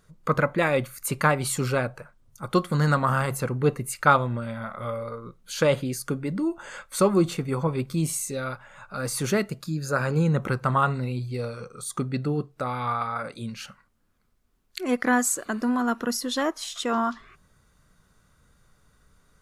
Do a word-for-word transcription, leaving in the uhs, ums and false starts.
потрапляють в цікаві сюжети. А тут вони намагаються робити цікавими е, Шегі і Скубі-Ду, всовуючи в його в якийсь е, сюжет, який взагалі не притаманний е, Скубі-Ду та іншим. Якраз думала про сюжет, що